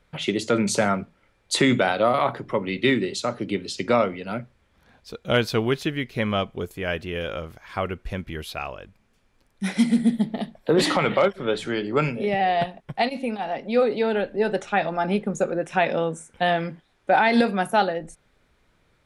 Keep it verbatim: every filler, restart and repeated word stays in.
actually, this doesn't sound too bad. I, I could probably do this. I could give this a go, you know? So, all right, so which of you came up with the idea of how to pimp your salad? It was kind of both of us, really, wasn't it? Yeah, anything like that. You're you're the, you're the title man. He comes up with the titles. Um, but I love my salads.